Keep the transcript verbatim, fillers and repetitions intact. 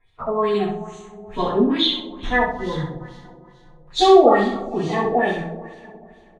Korean, Polish, Latvian 中文请按二